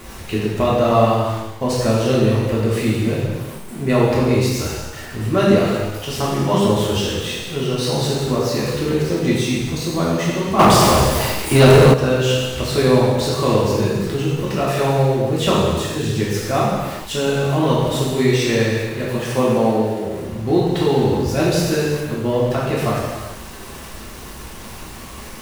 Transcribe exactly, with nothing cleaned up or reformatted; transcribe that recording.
kiedy pada oskarżenie o pedofilię, miało to miejsce. W mediach czasami można usłyszeć, że są sytuacje, w których te dzieci posuwają się do kłamstwa. I dlatego też pracują psycholodzy, którzy potrafią wyciągnąć z dziecka, czy ono posługuje się jakąś formą buntu, zemsty, bo takie fakty